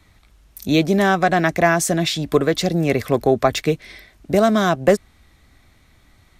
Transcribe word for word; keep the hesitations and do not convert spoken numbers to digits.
Jediná vada na kráse naší podvečerní rychlokoupačky byla má bez